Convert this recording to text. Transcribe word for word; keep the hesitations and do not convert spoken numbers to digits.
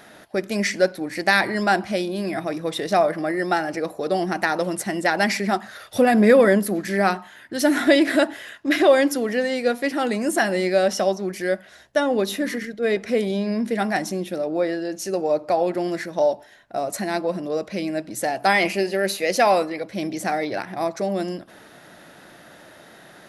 会定时的组织大家日漫配音，然后以后学校有什么日漫的这个活动的话，大家都会参加。但实际上后来没有人组织啊，就相当于一个没有人组织的一个非常零散的一个小组织。但我确实是对配音非常感兴趣的，我也记得我高中的时候，呃，参加过很多的配音的比赛，当然也是就是学校的这个配音比赛而已啦。然后中文